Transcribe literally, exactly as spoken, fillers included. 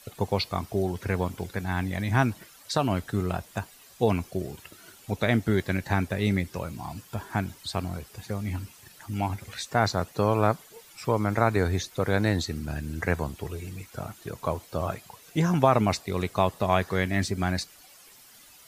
jotka koskaan kuullut revontulten ääniä, niin hän sanoi kyllä, että on kuultu. Mutta en pyytänyt häntä imitoimaan, mutta hän sanoi, että se on ihan, ihan mahdollista. Tämä saattoi olla Suomen radiohistorian ensimmäinen revontuli-imitaatio kautta aikojen. Ihan varmasti oli kautta aikojen ensimmäinen.